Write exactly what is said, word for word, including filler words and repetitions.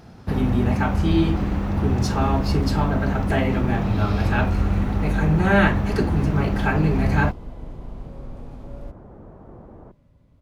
ยินดีนะครับที่คุณชอบชื่นชอบและประทับใจในโรงแรมของเรานะครับในครั้งหน้าถ้าเกิดคุณจะมาอีกครั้งหนึ่งนะครับ